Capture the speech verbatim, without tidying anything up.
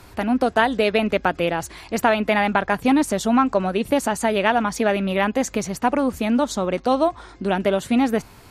en un total de veinte pateras. Esta veintena de embarcaciones se suman, como dices, a esa llegada masiva de inmigrantes que se está produciendo sobre todo durante los fines de